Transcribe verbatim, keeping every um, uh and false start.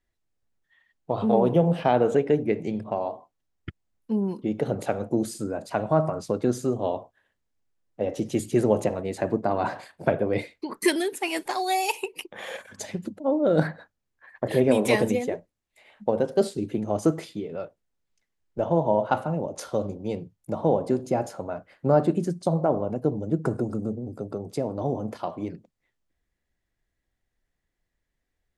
哇，我嗯用他的这个原因哦，嗯有一个很长的故事啊。长话短说就是哦，哎呀，其其其实我讲了你也猜不到啊，by the way，不可能猜得到诶。猜不到了。OK，你我我讲先。跟你讲，我的这个水瓶哦是铁的，然后哦它放在我车里面，然后我就驾车嘛，然后它就一直撞到我那个门，就咯咯咯咯咯咯咯叫，然后我很讨厌。